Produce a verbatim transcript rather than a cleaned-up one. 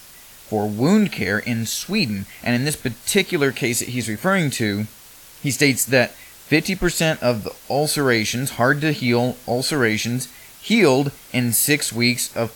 for wound care in Sweden. And in this particular case that he's referring to, he states that fifty percent of the ulcerations, hard to heal ulcerations, healed in six weeks of